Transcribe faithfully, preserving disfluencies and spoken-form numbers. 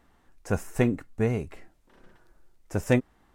to think big, to think